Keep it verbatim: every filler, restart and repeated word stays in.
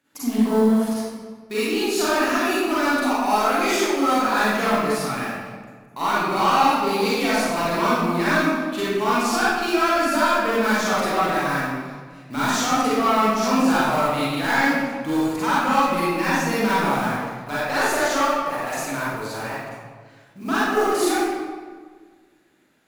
میگفت بدین سال همین کنم تا آرایش او را به انجام رساند. آنگاه به یکی از خادمان گویم که پانصد دینار زر به مشاطگان دهند. مشاطگان چون زر را بگیرند دختر را به نزد من آورد و دستش را در دست من گذارد. من گفتم